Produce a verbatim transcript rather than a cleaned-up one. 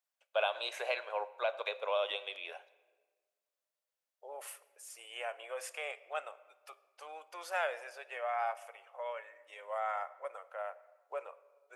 Para mí ese es el mejor plato que he probado yo en mi vida. Uf, sí, amigo, es que, bueno, tú, tú, tú sabes, eso lleva frijol, lleva, bueno, acá, bueno,